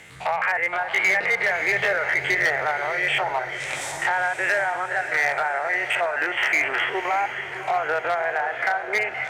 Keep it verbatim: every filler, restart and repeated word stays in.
آخرین مسئولیت جوی ترافیکی رهبرهای شما تردد روان در محورهای چالوس، فیروزکوه و آزادراه لشکر